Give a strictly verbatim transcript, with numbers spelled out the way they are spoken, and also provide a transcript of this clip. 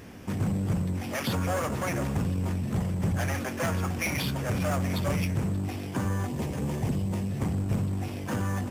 in support of freedom and in defense of peace in Southeast Asia.